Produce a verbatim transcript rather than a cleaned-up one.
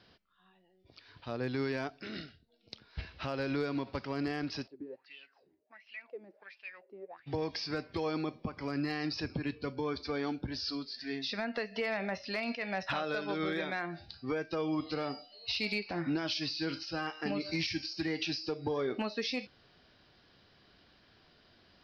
Аллилуйя. Аллилуйя, мы поклоняемся Тебе, Отец. Бог Святой, мы поклоняемся перед Тобой в Твоем присутствии. Аллилуйя. В это утро наши сердца, они ищут встречи с Тобою.